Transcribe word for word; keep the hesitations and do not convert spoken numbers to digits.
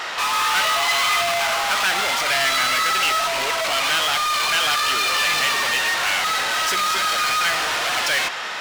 ถ้าตามที่ผมแสดงนะมันก็จะมีมูดความน่ารักน่ารักอยู่อะไรให้ทุกคนได้ติดตามซึ่งซึ่งผมค่อนข้างประทับใจ